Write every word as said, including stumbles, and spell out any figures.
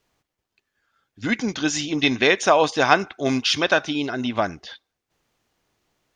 Wütend riss ich ihm den Wälzer aus der Hand und schmetterte ihn an die Wand.